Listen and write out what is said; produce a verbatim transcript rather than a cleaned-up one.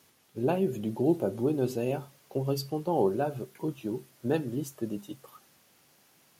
Live du groupe à Buenos Aires correspondant au Live Audio, même liste des titres.